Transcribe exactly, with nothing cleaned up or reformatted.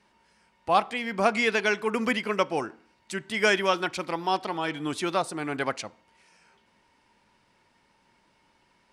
Party വിഭാഗീയതകൾ കൊടുമ്പിരിക്കൊണ്ടപ്പോൾ ചുറ്റിക അരിവാൾ നക്ഷത്രം മാത്രമായിരുന്നു ശിവദാസ മേനോന്റെ പക്ഷം.